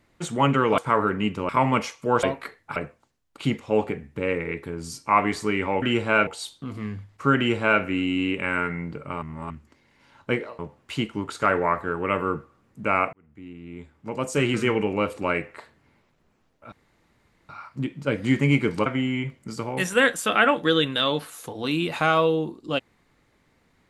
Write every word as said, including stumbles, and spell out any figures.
just wonder like power her need to like how much force like, like keep Hulk at bay because obviously Hulk pretty heavy, mm-hmm. pretty heavy, and um, like oh, peak Luke Skywalker, whatever that would be. Well, let's say he's able to lift like. Like, do you think he could lift heavy as a whole? Is there? So I don't really know fully how like